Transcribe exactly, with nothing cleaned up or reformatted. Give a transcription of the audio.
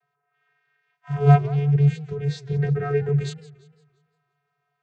Když turisty nebrali do biskupu.